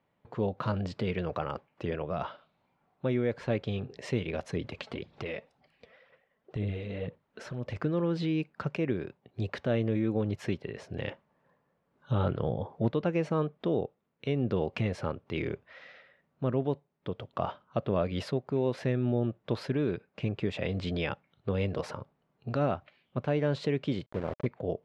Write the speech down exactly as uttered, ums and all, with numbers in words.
を感じているのかなっていうのが、まあ、ようやく最近整理がついてきていて、で、そのテクノロジー×肉体の融合についてですね、あの、乙武さんと遠藤健さんっていう、まあ、ロボットとか、あとは義足を専門とする研究者、エンジニアの遠藤さんが、まあ、対談してる記事っていうのは結構